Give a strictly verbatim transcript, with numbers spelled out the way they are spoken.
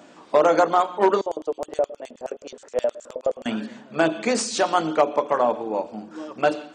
और अगर मैं उड़ लूं तो मुझे अपने घर की खैर खबर नहीं, मैं किस चमन का पकड़ा हुआ हूँ, मैं